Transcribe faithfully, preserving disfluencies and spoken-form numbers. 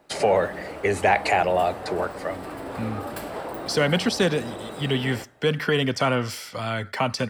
for is that catalog to work from. Mm. So I'm interested, you know, you've been creating a ton of uh, content